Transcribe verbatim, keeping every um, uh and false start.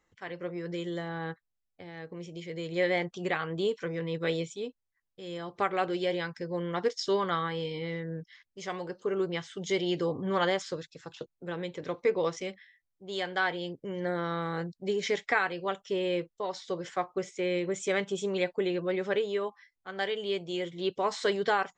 fare proprio del, eh, come si dice, degli eventi grandi proprio nei paesi. E ho parlato ieri anche con una persona e mm, diciamo che pure lui mi ha suggerito, non adesso perché faccio veramente troppe cose, di andare in, in, eh, di cercare qualche posto che fa queste- questi eventi simili a quelli che voglio fare io, andare lì e dirgli posso aiutarti